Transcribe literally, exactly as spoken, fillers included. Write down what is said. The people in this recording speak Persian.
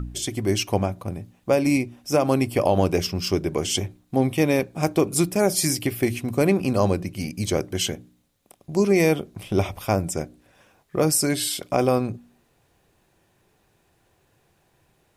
باشه که بهش کمک کنه، ولی زمانی که آمادهشون شده باشه. ممکنه حتی زودتر از چیزی که فکر میکنیم این آمادگی ایجاد بشه. برویر لبخند زد. راستش الان